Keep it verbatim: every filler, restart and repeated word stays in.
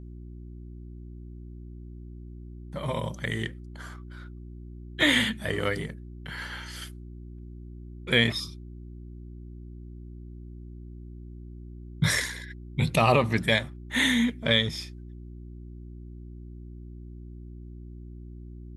اه هي. ايوه هي. ماشي. التعرف بتاعي. ماشي.